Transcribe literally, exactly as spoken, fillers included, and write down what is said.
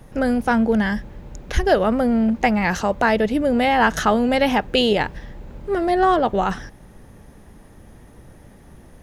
มึงฟังกูนะถ้าเกิดว่ามึงแต่งงานกับเขาไปโดยที่มึงไม่ได้รักเขามึงไม่ได้แฮปปี้อ่ะมันไม่รอดหรอกวะ